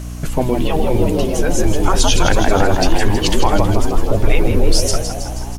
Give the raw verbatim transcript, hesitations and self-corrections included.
Formulierungen wie diese sind fast schon ein Garantie für nicht vorhandenes Problembewusstsein.